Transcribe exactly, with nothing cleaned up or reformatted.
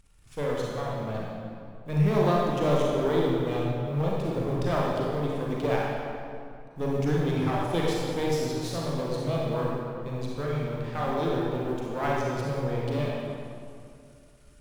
affairs of mountain men, and Hale left the judge berating them and went to the hotel to get ready for the gap, little dreaming how fixed the faces of some of those men were in his brain and how little they were to rise in his memory again.